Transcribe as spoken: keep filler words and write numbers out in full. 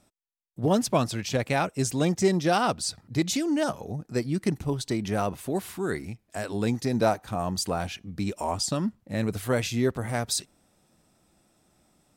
One sponsor to check out is LinkedIn Jobs. Did you know that you can post a job for free at linkedin.com slash be awesome? And with a fresh year, perhaps